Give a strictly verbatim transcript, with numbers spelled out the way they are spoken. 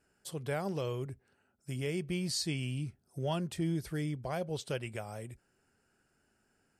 So download the A B C one two three Bible Study Guide